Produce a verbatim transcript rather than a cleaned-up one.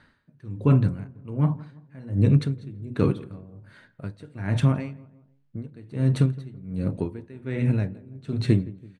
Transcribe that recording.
Thường quân chẳng hạn đúng không, hay là những chương trình như kiểu ờ, ờ, chiếc lá cho em, những cái ờ, chương trình ờ, của vê tê vê, hay là những chương trình